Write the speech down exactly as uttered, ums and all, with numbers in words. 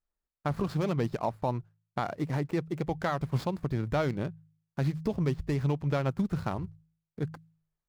hij vroeg zich wel een beetje af van, ja, ik, ik, heb, ik heb ook kaarten voor Zandvoort in de Duinen. Hij ziet er toch een beetje tegenop om daar naartoe te gaan. Ik,